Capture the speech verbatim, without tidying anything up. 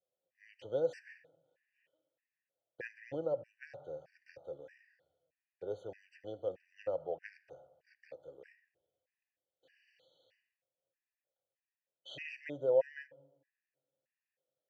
Vezi? Mâna bogată Tatălui. Trebuie să mulțumim pentru mâna bogată Tatălui. Și de oameni